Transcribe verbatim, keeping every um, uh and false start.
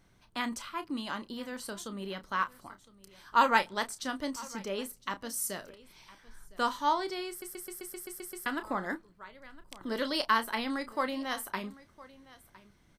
and tag me on either social media platform. All right, let's jump into today's episode. The holidays around the corner. Literally, as I am recording this, I'm